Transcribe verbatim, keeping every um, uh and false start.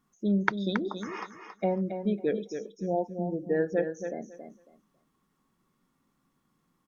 Seeing kings and figures walking the desert sand.